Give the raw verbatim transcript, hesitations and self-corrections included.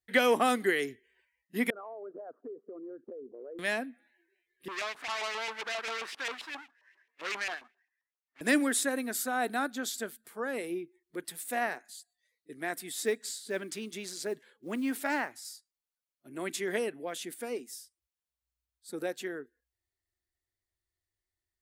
go hungry, you can always have fish on your table. Amen? Can y'all follow along with that illustration? Amen. And then we're setting aside not just to pray, but to fast. In Matthew six seventeen, Jesus said, when you fast, anoint your head, wash your face, so that your